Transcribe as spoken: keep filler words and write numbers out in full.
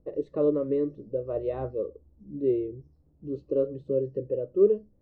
escalonamento da variável de, dos transmissores de temperatura.